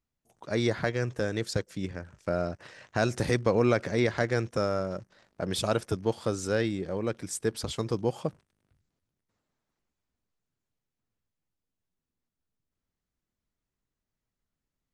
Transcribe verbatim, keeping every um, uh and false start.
اي حاجة انت نفسك فيها. فهل تحب اقول لك اي حاجة انت مش عارف تطبخها ازاي، اقول لك الستبس عشان تطبخها؟